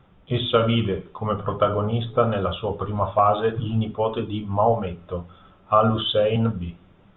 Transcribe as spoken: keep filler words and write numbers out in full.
Essa vide come protagonista nella sua prima fase il nipote di Maometto, al-Hussein b.